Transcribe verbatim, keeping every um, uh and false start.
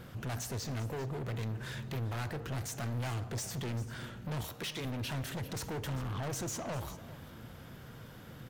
Platz der Synagoge über den, den Waageplatz dann ja bis zu dem noch bestehenden Schandfleck des Gothaer Hauses auch